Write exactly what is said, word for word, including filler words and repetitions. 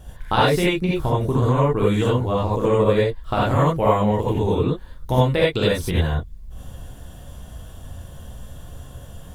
আইচেইকনিক সংশোধনৰ প্ৰয়োজন হোৱাসকলৰ বাবে সাধাৰণ পৰামৰ্শটো হ'ল কণ্টেক্ট লেন্স পিন্ধা।